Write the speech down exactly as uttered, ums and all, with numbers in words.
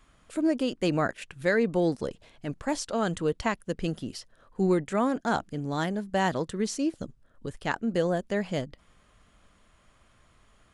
From the gate they marched very boldly and pressed on to attack the Pinkies, who were drawn up in line of battle to receive them, with Cap'n Bill at their head.